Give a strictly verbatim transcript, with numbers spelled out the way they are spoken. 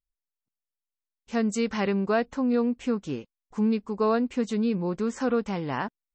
현지 발음과 통용 표기, 국립국어원 표준이 모두 서로 달라